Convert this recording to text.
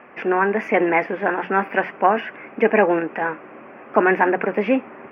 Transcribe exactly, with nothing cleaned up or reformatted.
no han de ser admesos en els nostres ports, jo pregunto, com ens han de protegir?